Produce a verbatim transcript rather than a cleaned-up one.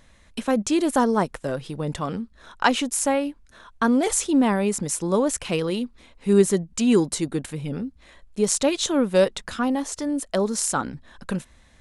If I did as I like, though, he went on, I should say, unless he marries Miss Lois Cayley, who is a deal too good for him, the estate shall revert to Kynaston's eldest son, a conf-